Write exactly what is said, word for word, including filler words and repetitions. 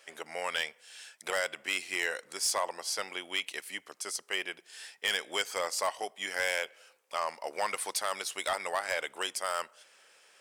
And good morning. Glad to be here this Solemn Assembly Week. If you participated in it with us, I hope you had um, a wonderful time this week. I know I had a great time.